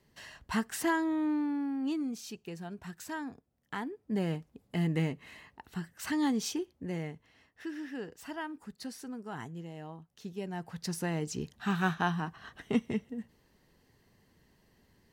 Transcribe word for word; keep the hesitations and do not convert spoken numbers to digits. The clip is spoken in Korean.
박상인 씨께서는 박상안? 네, 네. 박상한 씨? 네. 흐흐흐, 사람 고쳐 쓰는 거 아니래요. 기계나 고쳐 써야지. 하하하하.